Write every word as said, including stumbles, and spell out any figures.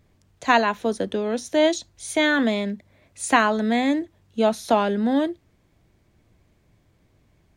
تلفظ درستش سالمن، سالمن یا سالمون.